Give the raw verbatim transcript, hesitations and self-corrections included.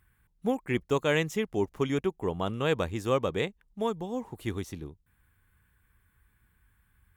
মোৰ ক্ৰিপ্ট'কাৰেঞ্চীৰ পৰ্টফলিঅ'টো ক্ৰমান্বয়ে বাঢ়ি যোৱাৰ বাবে মই বৰ সুখী হৈছিলোঁ।